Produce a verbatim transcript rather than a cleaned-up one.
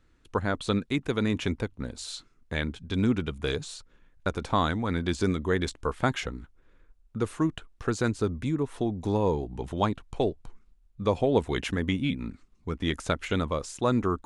perhaps an eighth of an inch in thickness, and denuded of this, at the time when it is in the greatest perfection, the fruit presents a beautiful globe of white pulp, the whole of which may be eaten, with the exception of a slender